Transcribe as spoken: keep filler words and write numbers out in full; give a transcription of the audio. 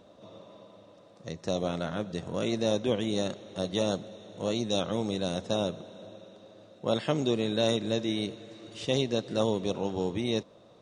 أي تاب على عبده. وإذا دعي أجاب، وإذا عُمل أثاب. والحمد لله الذي شهدت له بالربوبية